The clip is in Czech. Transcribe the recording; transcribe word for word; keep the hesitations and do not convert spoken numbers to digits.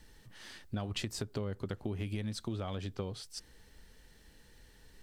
Naučit se to jako takovou hygienickou záležitost.